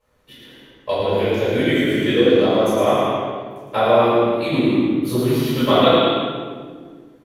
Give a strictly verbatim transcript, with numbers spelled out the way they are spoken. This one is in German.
Auch 'ne Tra Tragödie für viele Leute damals war. Aber eben, so richtig bewandert